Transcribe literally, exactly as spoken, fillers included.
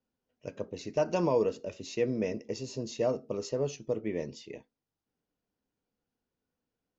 La capacitat de moure's eficientment és essencial per la seva supervivència.